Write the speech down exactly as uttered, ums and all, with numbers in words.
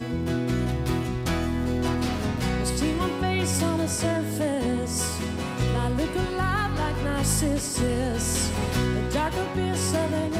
See my face on the surface, I look alive like Narcissus, the dark abyss of an